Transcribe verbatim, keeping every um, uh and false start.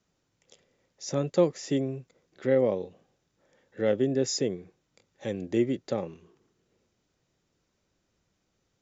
Santokh Singh Grewal, Ravinder Singh and David Tham